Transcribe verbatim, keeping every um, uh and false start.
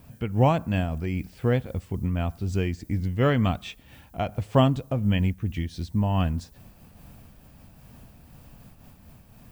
But right now, the threat of foot and mouth disease is very much at the front of many producers' minds.